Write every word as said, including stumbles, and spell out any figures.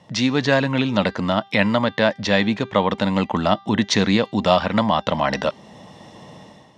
ജീവജാലങ്ങളിൽ നടക്കുന്ന എണ്ണമറ്റ ജൈവിക പ്രവർത്തനങ്ങൾക്കുള്ള ഒരു ചെറിയ ഉദാഹരണം മാത്രമാണിത്.